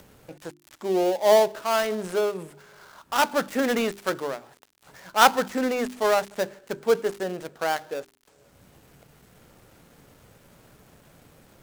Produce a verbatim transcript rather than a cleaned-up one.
to school, all kinds of opportunities for growth, opportunities for us to, to put this into practice.